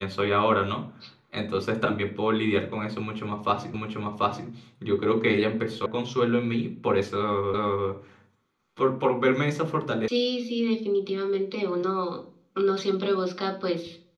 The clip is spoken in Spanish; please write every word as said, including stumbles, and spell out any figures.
soy ahora, ¿no? Entonces también puedo lidiar con eso mucho más fácil, mucho más fácil. Yo creo que ella empezó consuelo en mí por eso, por, por verme esa fortaleza. Sí, sí, definitivamente uno, uno siempre busca pues